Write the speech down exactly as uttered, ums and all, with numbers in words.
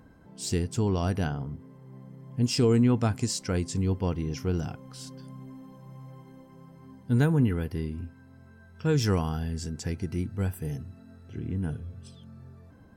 Sit or lie down, ensuring your back is straight and your body is relaxed. And then when you're ready, close your eyes and take a deep breath in through your nose.